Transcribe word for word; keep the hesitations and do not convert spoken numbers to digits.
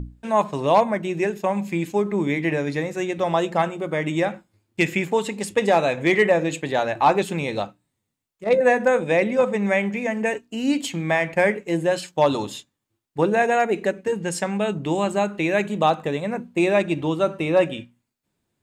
Of raw material from FIFO to weighted average, यानी sir ये तो हमारी कहानी पे बैठ गया कि फीफो से किस पे जा रहा है, वेटेड एवरेज पे जा रहा है। आगे सुनिएगा क्या ये रहता है, value of inventory under each method is as follows. बोल रहा है अगर आप इकतीस दिसंबर दो हज़ार तेरह की बात करेंगे ना, तेरह की दो हज़ार तेरह की,